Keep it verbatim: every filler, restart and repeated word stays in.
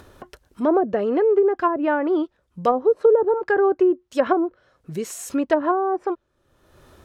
मम दैनन्दिनकार्याणि बहु सुलभं करोतीत्यहं विस्मितः आसम्।